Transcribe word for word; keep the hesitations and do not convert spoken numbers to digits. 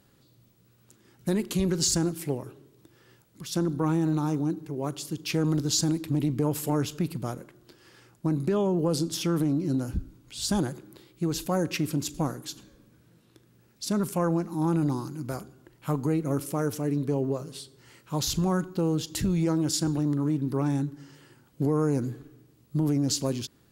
Then it came to the Senate floor. Senator Bryan and I went to watch the chairman of the Senate committee, Bill Farr, speak about it. When Bill wasn't serving in the Senate, he was fire chief in Sparks. Senator Farr went on and on about how great our firefighting bill was, how smart those two young Assemblymen, Reed and Bryan, were in moving this legislation.